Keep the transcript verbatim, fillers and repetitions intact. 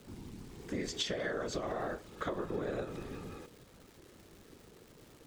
these chairs are covered with